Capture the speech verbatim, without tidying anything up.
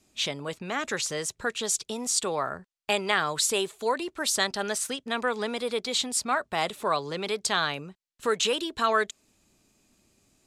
with mattresses purchased in-store. And now save forty percent on the Sleep Number limited edition smart bed for a limited time. For J D Power